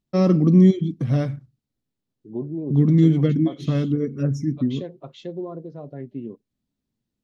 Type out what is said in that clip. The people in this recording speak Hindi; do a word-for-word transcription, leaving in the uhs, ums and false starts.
यार गुड न्यूज है। गुड न्यूज, गुड न्यूज चलो बैड न्यूज अक्ष शायद ऐसी थी वो। अक्षय अक्षय कुमार के साथ आई थी जो।